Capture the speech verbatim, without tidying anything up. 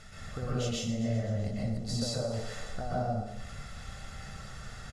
relation in there, and, and, and so um,